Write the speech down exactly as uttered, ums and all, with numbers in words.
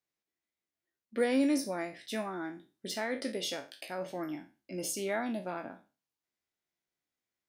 Bray and his wife, Joanne, retired to Bishop, California, in the Sierra Nevada.